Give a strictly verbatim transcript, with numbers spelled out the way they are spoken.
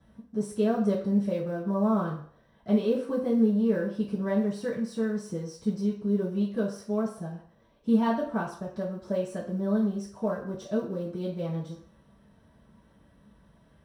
The scale dipped in favor of Milan, and if within the year he could render certain services to Duke Ludovico Sforza, he had the prospect of a place at the Milanese court which outweighed the advantages.